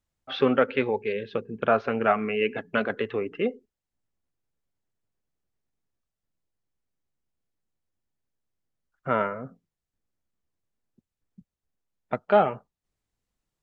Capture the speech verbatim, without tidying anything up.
सुन रखे होंगे, स्वतंत्रता संग्राम में ये घटना घटित हुई थी। हाँ। पक्का।